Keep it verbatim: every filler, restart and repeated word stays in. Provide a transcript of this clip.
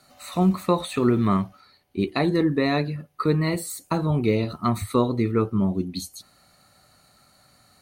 Francfort-sur-le-Main et Heidelberg connaissent avant-guerre un fort développement rugbystique.